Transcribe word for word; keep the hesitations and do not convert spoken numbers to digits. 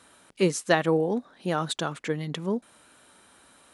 "Is that all?" he asked after an interval.